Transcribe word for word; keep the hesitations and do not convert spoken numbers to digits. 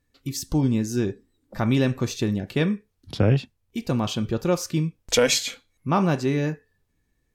i wspólnie z Kamilem Kościelniakiem. Cześć. I Tomaszem Piotrowskim. Cześć. Mam nadzieję,